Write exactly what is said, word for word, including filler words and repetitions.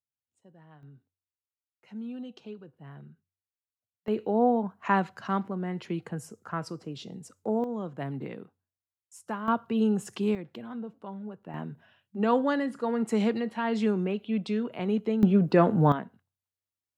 to them. Communicate with them. They all have complimentary cons- consultations. All of them do. Stop being scared. Get on the phone with them. No one is going to hypnotize you and make you do anything you don't want.